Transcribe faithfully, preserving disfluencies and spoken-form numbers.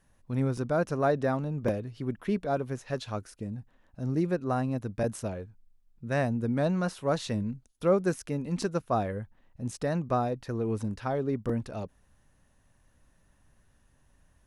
When he was about to lie down in bed, he would creep out of his hedgehog skin and leave it lying at the bedside. Then the men must rush in, throw the skin into the fire, and stand by till it was entirely burnt up.